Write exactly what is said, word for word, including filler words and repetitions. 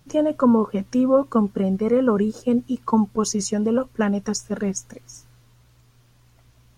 Tiene como objetivo comprender el origen y composición de los planetas terrestres.